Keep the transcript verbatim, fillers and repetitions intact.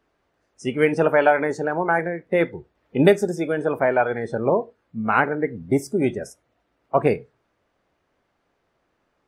Sequential file organisation ఏమో magnetic tape. Indexed sequential file ఆర్గనైజేషన్లో magnetic disc use చేస్తాం. Okay,